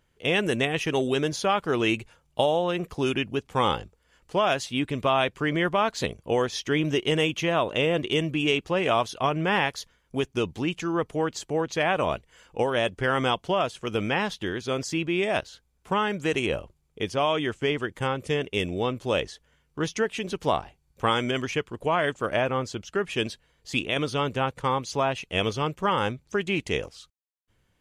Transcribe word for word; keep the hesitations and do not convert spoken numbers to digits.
and the National Women's Soccer League, all included with Prime. Plus, you can buy Premier Boxing or stream the N H L and N B A playoffs on Max with the Bleacher Report Sports add-on, or add Paramount Plus for the Masters on C B S. Prime Video. It's all your favorite content in one place. Restrictions apply. Prime membership required for add-on subscriptions. See Amazon.com slash Amazon Prime for details.